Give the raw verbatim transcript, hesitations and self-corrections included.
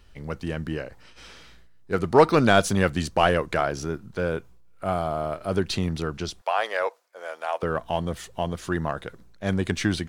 with the N B A. You have the Brooklyn Nets and you have these buyout guys that, that uh, other teams are just buying out and then now they're on the on the free market and they can choose